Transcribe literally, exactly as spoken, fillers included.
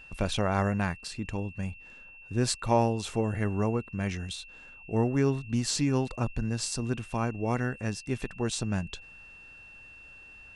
Professor Aronnax, he told me, this calls for heroic measures, or we'll be sealed up in this solidified water as if it were cement.